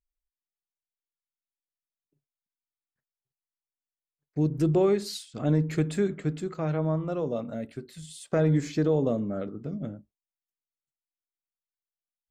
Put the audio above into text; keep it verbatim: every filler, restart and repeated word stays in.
Bu The Boys hani kötü kötü kahramanlar olan, yani kötü süper güçleri olanlardı değil mi?